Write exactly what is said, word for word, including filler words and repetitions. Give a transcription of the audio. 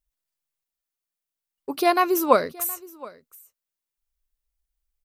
O que é Navisworks?